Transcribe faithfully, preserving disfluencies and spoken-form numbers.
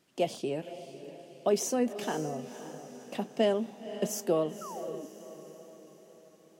Gellir, oesoedd canol, capel, ysgol.